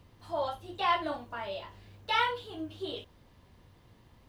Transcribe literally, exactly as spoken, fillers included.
โพสที่แก้มลงไปอ่ะแก้มพิมพ์ผิด